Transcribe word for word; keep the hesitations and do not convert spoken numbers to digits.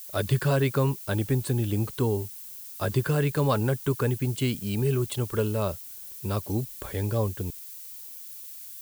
అధికారికం అనిపించని లింక్తో అధికారికం అన్నట్టు కనిపించే ఈమెయిల్ వచ్చినప్పుడల్లా నాకు భయంగా ఉంటుంది.